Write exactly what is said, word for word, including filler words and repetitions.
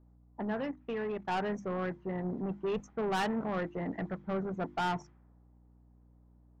Another theory about its origin negates the Latin origin and proposes a Basque